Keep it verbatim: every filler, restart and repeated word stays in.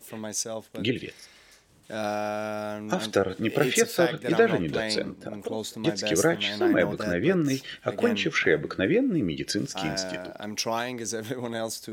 for myself, but Гильвец. Автор не профессор и даже не доцент, а детский врач, самый обыкновенный, окончивший обыкновенный медицинский институт.